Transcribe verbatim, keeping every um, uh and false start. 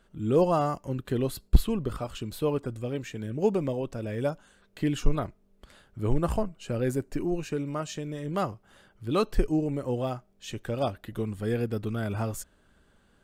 לא ראה אונקלוס פסול בכך שמסור את הדברים שנאמרו במראות הלילה כלשונם. והוא נכון, שהרי זה תיאור של מה שנאמר, ולא תיאור מאורע שקרה, כגון וירד אדוני על הר סיני.